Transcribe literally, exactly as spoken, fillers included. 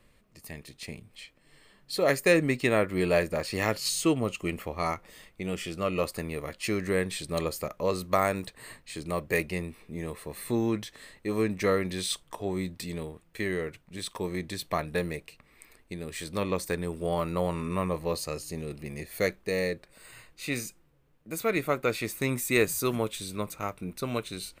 they tend to change. So I started making her realize that she had so much going for her. You know, she's not lost any of her children. She's not lost her husband. She's not begging, you know, for food. Even during this COVID, you know, period, this COVID, this pandemic, you know, she's not lost anyone. No one, none of us has, you know, been affected. She's, despite the fact that she thinks, yes, so much is not happening. So much is